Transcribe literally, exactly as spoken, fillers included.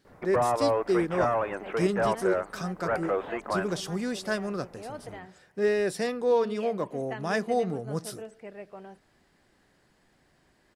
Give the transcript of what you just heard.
で、土っていうのは現実、感覚、自分が所有したいものだったりするんですよ。で、戦後日本がこうマイホームを持つ